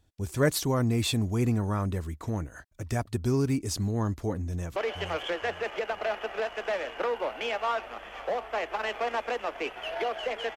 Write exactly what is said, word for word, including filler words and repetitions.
With threats to our nation waiting around every corner, adaptability is more important than ever. Koristimo šezdeset jedan prema četrdeset devet. Drugo, nije važno. Ostaje dvanaest pojena prednosti. Još deset